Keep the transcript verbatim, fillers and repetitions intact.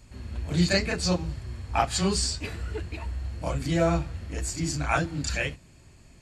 Und ich denke, zum Abschluss wollen wir jetzt diesen alten Träger